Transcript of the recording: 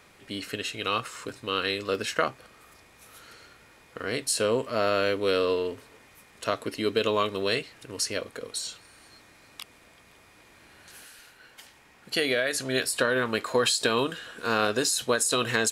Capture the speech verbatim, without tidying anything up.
be finishing it off with my leather strap. Alright, so I will talk with you a bit along the way, and we'll see how it goes. Okay guys, I'm going to get started on my coarse stone. Uh, this whetstone has